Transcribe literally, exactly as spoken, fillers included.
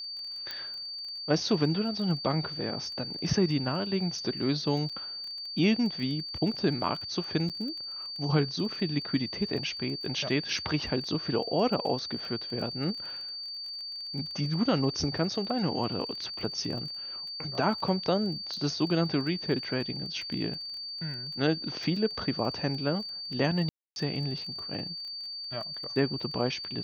Weißt du, wenn du dann so eine Bank wärst, dann ist ja die naheliegendste Lösung, irgendwie Punkte im Markt zu finden, wo halt so viel Liquidität entsteht, Ja. entsteht, sprich halt so viele Order ausgeführt werden, die du dann nutzen kannst, um deine Order zu platzieren. Und Ja. da kommt dann das sogenannte Retail Trading ins Spiel. Mhm. Ne? Viele Privathändler lernen in sehr ähnlichen Quellen. Ja, klar. Sehr gute Beispiele